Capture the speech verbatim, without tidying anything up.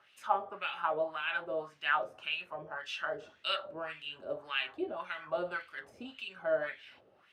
talked about how a lot of those doubts came from her church upbringing of, like, you know, her mother critiquing her